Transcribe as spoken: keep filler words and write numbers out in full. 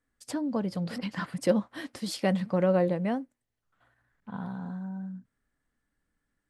추천 거리 정도 되나 보죠? 두 시간을 걸어가려면? 아,